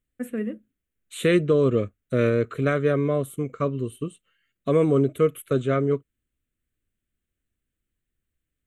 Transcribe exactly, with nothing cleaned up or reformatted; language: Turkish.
Ne söyle? Şey doğru. Ee, klavyem, mouse'um kablosuz. Ama monitör tutacağım yok.